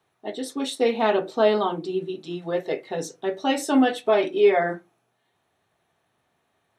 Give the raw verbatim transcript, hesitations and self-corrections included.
I just wish they had a play-along D V D with it, because I play so much by ear.